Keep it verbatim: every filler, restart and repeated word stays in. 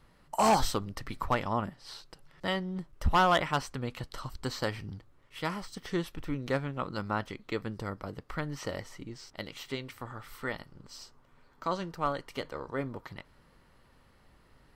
awesome, to be quite honest. Then Twilight has to make a tough decision. She has to choose between giving up the magic given to her by the princesses in exchange for her friends, causing Twilight to get the Rainbow Connection.